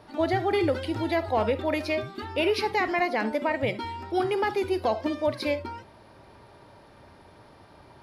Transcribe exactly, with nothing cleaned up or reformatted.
কোজাগরী লক্ষ্মী পূজা কবে পড়েছে এরই সাথে আপনারা জানতে পারবেন পূর্ণিমা তিথি কখন পড়ছে।